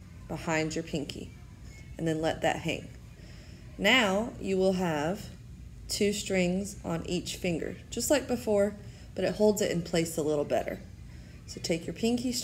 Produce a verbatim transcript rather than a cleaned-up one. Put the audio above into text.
behind your pinky, and then let that hang. Now you will have two strings on each finger, just like before, but it holds it in place a little better. So take your pinky